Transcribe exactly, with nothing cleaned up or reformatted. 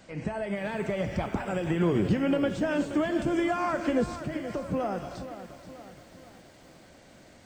Entrar en el arca y escapar del diluvio. Giving them a chance to enter the ark and escape the flood.